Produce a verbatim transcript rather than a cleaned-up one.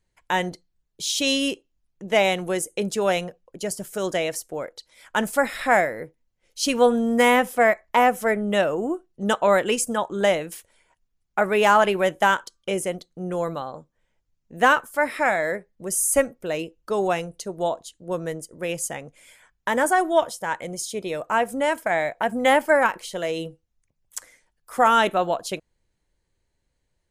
And she then was enjoying just a full day of sport. And for her, she will never, ever know, not, or at least not live, a reality where that isn't normal. That for her was simply going to watch women's racing. And as I watched that in the studio, I've never, I've never actually cried while watching